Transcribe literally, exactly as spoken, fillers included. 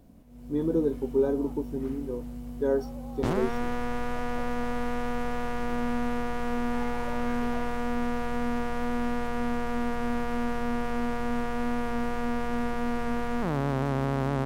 Miembro del popular grupo femenino Girls' Generation.